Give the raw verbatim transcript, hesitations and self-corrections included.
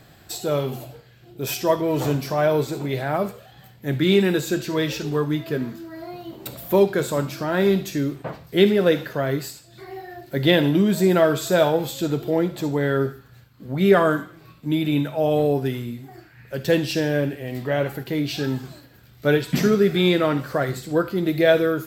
of the struggles and trials that we have, and being in a situation where we can focus on trying to emulate Christ, again, losing ourselves to the point to where we aren't needing all the attention and gratification, but it's truly being on Christ, working together